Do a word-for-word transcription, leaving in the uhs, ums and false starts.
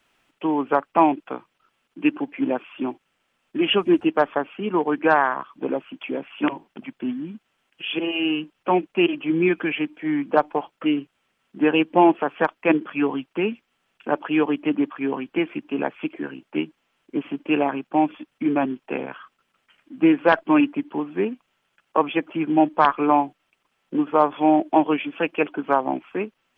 aux attentes des populations. Les choses n'étaient pas faciles au regard de la situation du pays. J'ai tenté du mieux que j'ai pu d'apporter des réponses à certaines priorités. La priorité des priorités, c'était la sécurité et c'était la réponse humanitaire. Des actes ont été posés. Objectivement parlant, nous avons enregistré quelques avancées,